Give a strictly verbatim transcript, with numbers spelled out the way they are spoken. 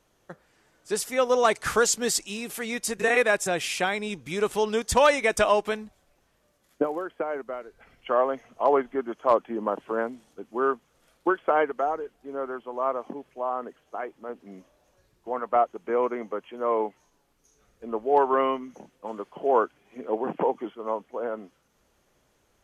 Does this feel a little like Christmas Eve for you today? That's a shiny, beautiful new toy you get to open. No, we're excited about it, Charlie. Always good to talk to you, my friend. But we're we're excited about it. You know, there's a lot of hoopla and excitement and going about the building. But, you know, in the war room, on the court, you know, we're focusing on playing